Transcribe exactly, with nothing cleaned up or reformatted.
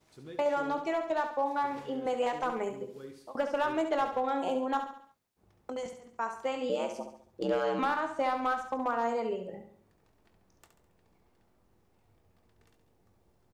Pero no quiero que la pongan inmediatamente, porque solamente la pongan en una donde esté el pastel y eso, y lo demás sea más como al aire libre.